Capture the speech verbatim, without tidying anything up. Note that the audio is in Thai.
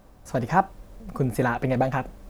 สวัสดีครับคุณศิระเป็นไงบ้างครับ